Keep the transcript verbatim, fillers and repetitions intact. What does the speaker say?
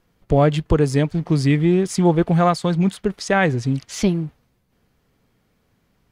pode, por exemplo, inclusive, se envolver com relações muito superficiais, assim. Sim.